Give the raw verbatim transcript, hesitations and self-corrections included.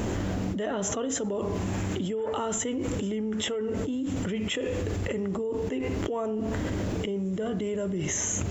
There are stories about Yeo Ah Seng, Lim Cherng Yih Richard, and Goh Teck Phuan in the database.